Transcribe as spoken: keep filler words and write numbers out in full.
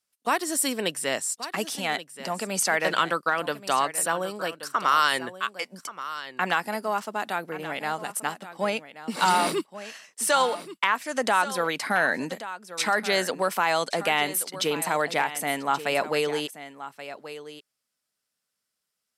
Why does this even exist? Does I can't. Exist? Don't get me started. An underground of dog selling? Like, come on. Like, come on. I'm not going to go off about dog breeding right now. That's not the point. Um, so after the dogs were returned, charges were filed against James Howard Jackson, Lafayette Waley,